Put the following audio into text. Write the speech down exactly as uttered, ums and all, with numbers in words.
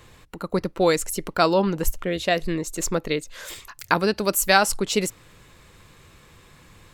какой-то поиск, типа Коломна, достопримечательности смотреть. А вот эту вот связку через